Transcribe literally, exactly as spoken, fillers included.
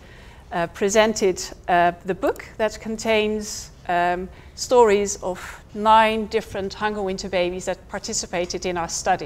uh, presented uh, the book that contains um, stories of nine different hunger winter babies that participated in our study.